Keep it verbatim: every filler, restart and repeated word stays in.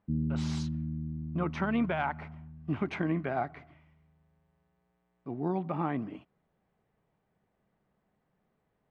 No turning back, no turning back. The world behind me.